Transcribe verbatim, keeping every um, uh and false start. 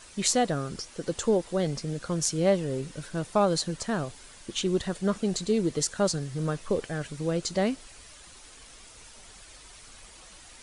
You said, aunt, that the talk went in the conciergerie of her father's hotel, that she would have nothing to do with this cousin whom I put out of the way to-day?"